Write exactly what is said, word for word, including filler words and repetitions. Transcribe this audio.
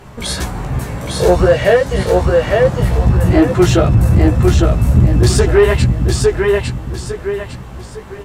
Over the head, over the head, over the head, and push up, and push up. And this is a great exercise. This is a great exercise. This is a great exercise. This is a great